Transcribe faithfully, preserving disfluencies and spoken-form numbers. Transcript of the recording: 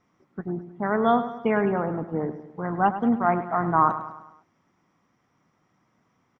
produce parallel stereo images where left and right are not.